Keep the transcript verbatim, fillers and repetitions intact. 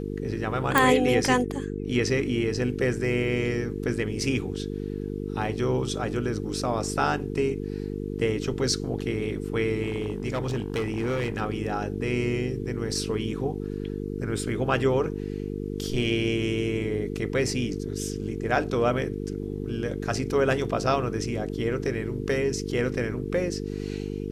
que se llama Emanuel. Ay, me y encanta. Ese, y, ese, y es el pez de, pues, de mis hijos. A ellos, a ellos les gusta bastante. De hecho, pues como que fue, digamos, el pedido de Navidad de, de nuestro hijo, de nuestro hijo mayor, que, que pues sí, pues, literal, toda, casi todo el año pasado nos decía, quiero tener un pez, quiero tener un pez.